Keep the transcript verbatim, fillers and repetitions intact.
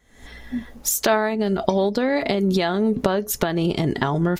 Starring an older and young Bugs Bunny and Elmer